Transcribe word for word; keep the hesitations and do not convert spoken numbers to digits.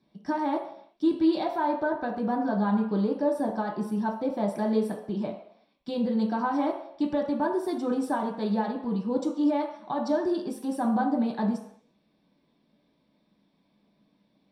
लिखा है कि पीएफआई पर प्रतिबंध लगाने को लेकर सरकार इसी हफ्ते फैसला ले सकती है। केंद्र ने कहा है कि प्रतिबंध से जुड़ी सारी तैयारी पूरी हो चुकी है और जल्द ही इसके संबंध में अधिसूचना